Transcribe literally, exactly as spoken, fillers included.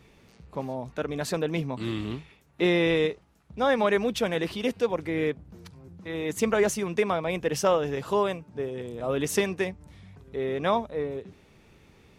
como terminación del mismo. Uh-huh. eh, no demoré mucho en elegir esto porque eh, siempre había sido un tema que me había interesado desde joven, de adolescente, eh, ¿no? Eh,